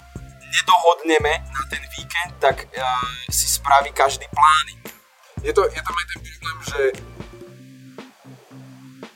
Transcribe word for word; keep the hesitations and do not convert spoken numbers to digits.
nedohodneme na ten víkend, tak uh, si spraví každý plány. Je to, je tam aj ten problém, že